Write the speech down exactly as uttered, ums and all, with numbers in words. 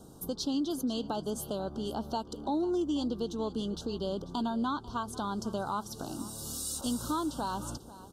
The changes made by this therapy affect only the individual being treated and are not passed on to their offspring. In contrast,